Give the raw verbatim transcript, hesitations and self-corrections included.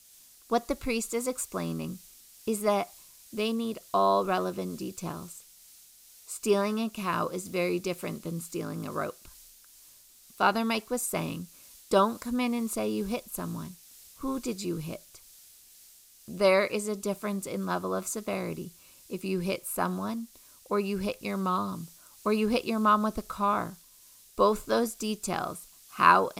What the priest is explaining is that they need all relevant details. Stealing a cow is very different than stealing a rope. Father Mike was saying, don't come in and say you hit someone. Who did you hit? There is a difference in level of severity if you hit someone or you hit your mom or you hit your mom with a car. Both those details, how